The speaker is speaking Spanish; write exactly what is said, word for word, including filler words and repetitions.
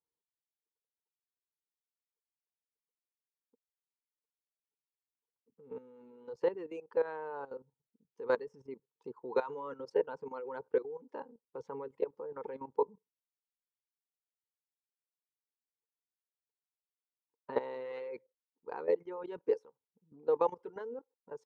Mm, no sé, ¿te tinca? ¿Te parece si, si jugamos, no sé, nos hacemos algunas preguntas, pasamos el tiempo y nos reímos un poco? Eh, a ver, yo, yo empiezo. ¿Nos vamos turnando? Así